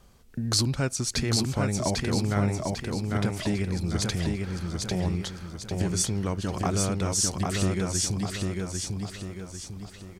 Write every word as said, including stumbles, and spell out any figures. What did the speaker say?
Gesundheitssystem, Gesundheitssystem und vor allen Dingen auch der Umgang, auch der Umgang mit der Pflege in diesem System. Pflege in diesem System. Und, und wir wissen, glaube ich, auch alle, dass die Pflege sich in die Pflege sich in die Pflege sich in die Pflege